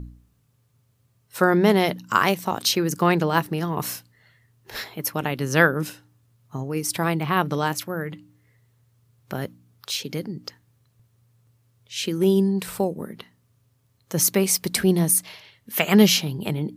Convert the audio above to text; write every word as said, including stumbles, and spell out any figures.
For a minute, I thought she was going to laugh me off. It's what I deserve, always trying to have the last word. But she didn't. She leaned forward, the space between us vanishing in an